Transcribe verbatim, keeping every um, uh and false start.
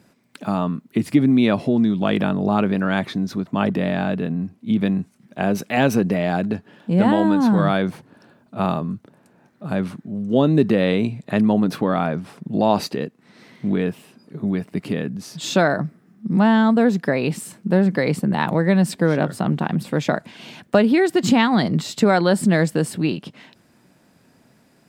um, it's given me a whole new light on a lot of interactions with my dad, and even as as a dad, yeah. the moments where I've um, I've won the day and moments where I've lost it with with the kids. Sure. Well, there's grace. There's grace in that. We're going to screw it sure. up sometimes, for sure. But here's the challenge to our listeners this week.